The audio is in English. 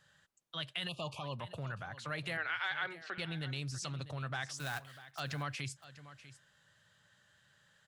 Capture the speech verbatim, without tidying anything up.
like N F L caliber like cornerbacks, right there. And I, I'm forgetting the names of some of the cornerbacks that uh, Ja'Marr Chase. Uh, Ja'Marr Chase